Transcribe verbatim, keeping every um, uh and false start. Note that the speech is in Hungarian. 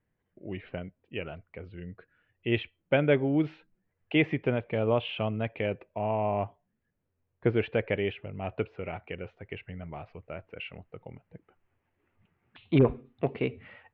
újfent jelentkezünk. És Pendegúz, készítened kell lassan neked a közös tekerés, mert már többször rákérdeztek, és még nem válaszoltál egyszer sem ott a kommentekben. Jó, oké. Okay.